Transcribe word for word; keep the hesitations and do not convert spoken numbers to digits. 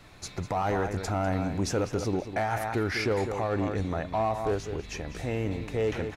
the buyer at the time. We set up this little after show party in my office with champagne and cake. And